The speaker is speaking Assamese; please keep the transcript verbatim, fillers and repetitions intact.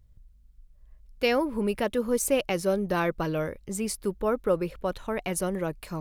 তেওঁ ভূমিকাটো হৈছে এজন দ্বাৰপালৰ, যি স্তূপৰ প্ৰৱেশপথৰ এজন ৰক্ষক।